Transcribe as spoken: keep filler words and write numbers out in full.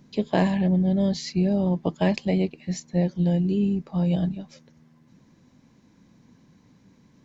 که قهرمانان آسیا با قتل یک استقلالی پایان یافت.